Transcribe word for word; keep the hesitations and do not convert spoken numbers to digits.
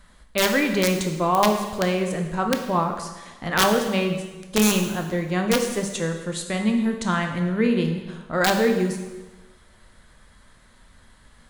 every day to balls, plays, and public walks, and always made game of their youngest sister for spending her time in reading or other use